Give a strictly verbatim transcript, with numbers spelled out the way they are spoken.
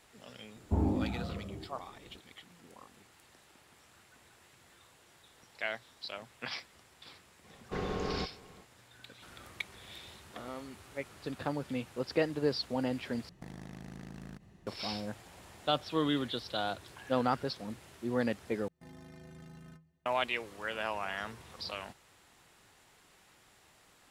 I mean, like, it doesn't make you try, it just makes you warm. Okay, so... um, Rickson, come with me. Let's get into this one entrance. The fire. That's where we were just at. No, not this one. We were in a bigger one. No idea where the hell I am, so...